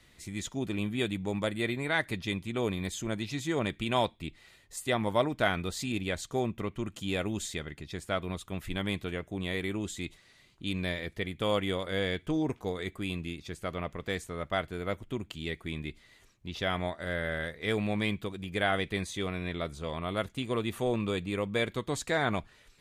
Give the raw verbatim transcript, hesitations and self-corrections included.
Si discute l'invio di bombardieri in Iraq, Gentiloni nessuna decisione, Pinotti stiamo valutando, Siria scontro Turchia-Russia perché c'è stato uno sconfinamento di alcuni aerei russi in eh, territorio eh, turco e quindi c'è stata una protesta da parte della Turchia e quindi diciamo eh, è un momento di grave tensione nella zona. L'articolo di fondo è di Roberto Toscano.